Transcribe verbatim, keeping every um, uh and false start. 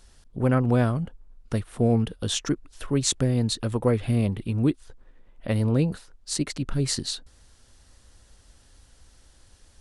When unwound, they formed a strip three spans of a great hand in width, and in length sixty paces.